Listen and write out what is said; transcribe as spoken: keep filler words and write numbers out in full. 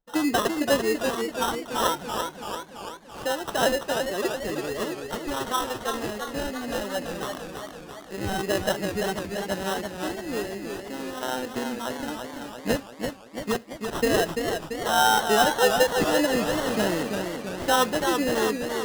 Come back to the roof of the